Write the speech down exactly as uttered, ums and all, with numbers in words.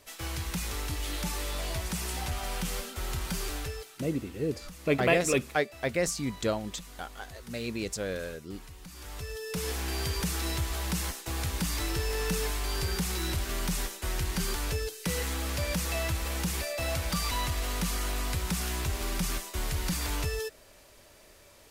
Maybe they did. Like, I, guess, like I, I guess you don't. Uh, maybe it's a.